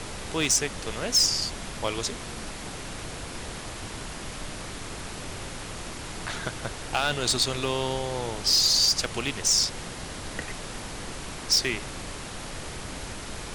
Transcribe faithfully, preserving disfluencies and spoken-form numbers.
tipo de insecto, ¿no es? O algo así. Ah, no, esos son los chapulines. Sí.